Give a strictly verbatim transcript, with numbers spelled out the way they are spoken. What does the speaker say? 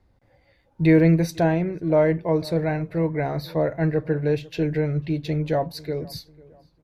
During this time, Lloyd also ran programs for underprivileged children teaching job skills.